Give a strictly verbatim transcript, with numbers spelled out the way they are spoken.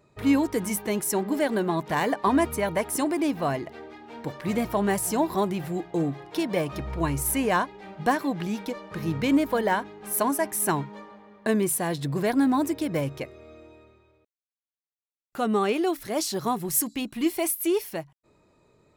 plus haute distinction gouvernementale en matière d'action bénévole. Pour plus d'informations, rendez-vous au québec.ca barre oblique prix bénévolat sans accent. Un message du gouvernement du Québec. Comment HelloFresh rend vos soupers plus festifs?